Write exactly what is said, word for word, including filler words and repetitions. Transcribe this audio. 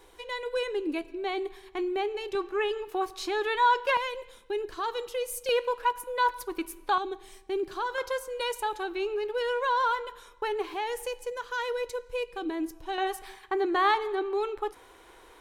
And women get men, and men they do bring forth children again. When Coventry's steeple cracks nuts with its thumb, then covetousness out of England will run. When Hare sits in the highway to pick a man's purse, and the man in the moon puts